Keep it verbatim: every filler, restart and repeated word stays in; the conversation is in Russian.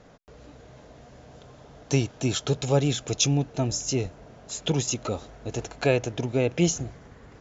ты ты что творишь почему там все в трусиках это какая то другая песня